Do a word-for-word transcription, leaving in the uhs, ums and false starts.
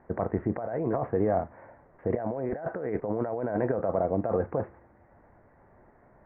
de participar ahí, ¿no? Sería, sería muy grato y como una buena anécdota para contar después.